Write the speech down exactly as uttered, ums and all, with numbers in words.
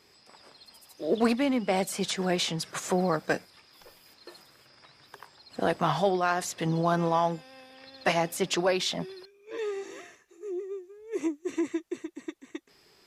We've been in bad situations before, but I feel like my whole life's been one long bad situation.